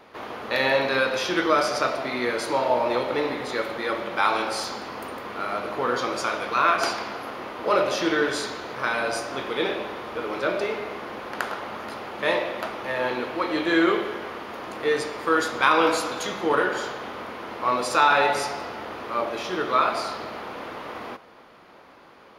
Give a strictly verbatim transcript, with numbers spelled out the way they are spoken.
And uh, the shooter glasses have to be uh, small on the opening because you have to be able to balance uh, the quarters on the side of the glass. One of the shooters has liquid in it, the other one's empty. Okay, and what you do is first balance the two quarters on the sides of the shooter glass.